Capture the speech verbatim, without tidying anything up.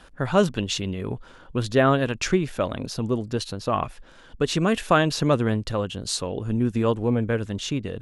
Her husband, she knew, was down at a tree felling some little distance off, but she might find some other intelligent soul who knew the old woman better than she did.